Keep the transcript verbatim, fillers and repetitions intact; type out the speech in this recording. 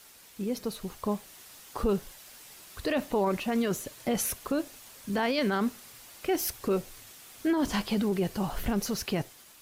Jest to słówko k, które w połączeniu z est daje nam qu'est-ce que. No takie długie to francuskie